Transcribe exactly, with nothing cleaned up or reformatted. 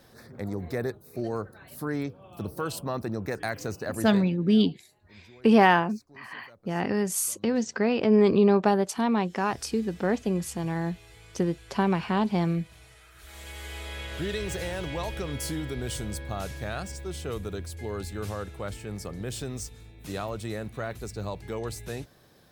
and you'll get it for free for the first month, and you'll get access to Some everything. relief. Yeah. Exclusive Yeah, it episodes was it from was great, and then, you know, by the time I got to the birthing center, to the time I had him Greetings and welcome to the Missions Podcast, the show that explores your hard questions on missions, theology, and practice to help goers think